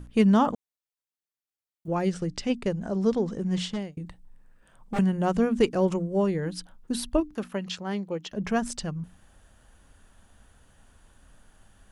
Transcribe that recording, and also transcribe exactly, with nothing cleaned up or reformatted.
He had not wisely taken a little in the shade, when another of the elder warriors, who spoke the French language, addressed him.